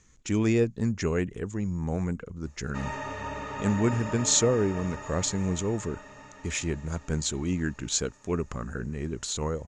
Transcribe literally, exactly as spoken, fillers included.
Juliet enjoyed every moment of the journey, and would have been sorry when the crossing was over if she had not been so eager to set foot upon her native soil.